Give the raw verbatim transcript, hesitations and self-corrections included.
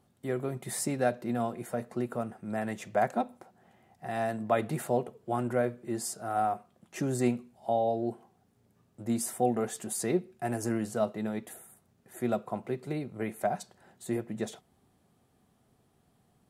you're going to see that, you know, if I click on Manage Backup, and by default OneDrive is uh, choosing all these folders to save, and as a result, you know, it fill up completely very fast. So you have to just